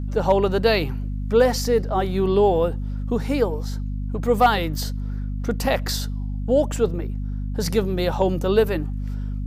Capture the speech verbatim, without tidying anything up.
the whole of the day. Blessed are you, Lord, who heals, who provides, protects, walks with me, has given me a home to live in.